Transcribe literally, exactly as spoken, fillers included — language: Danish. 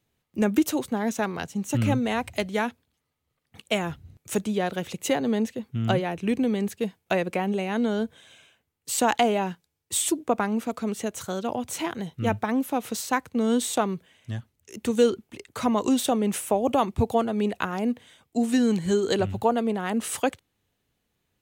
når vi to snakker sammen, Martin, så mm. kan jeg mærke, at jeg er, fordi jeg er et reflekterende menneske, mm. og jeg er et lyttende menneske, og jeg vil gerne lære noget, så er jeg super bange for at komme til at træde dig over tæerne. Mm. Jeg er bange for at få sagt noget, som, ja. du ved, kommer ud som en fordom på grund af min egen uvidenhed, eller mm. på grund af min egen frygt.